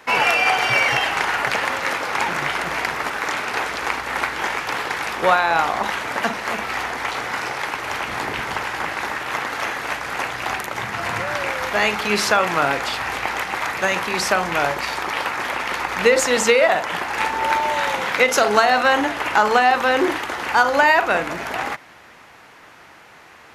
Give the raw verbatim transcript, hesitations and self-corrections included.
Wow. Thank you so much. Thank you so much. This is it. It's eleven, eleven, eleven.